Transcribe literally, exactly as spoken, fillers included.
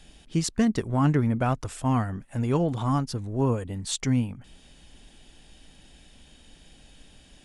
He spent it wandering about the farm and the old haunts of wood and stream.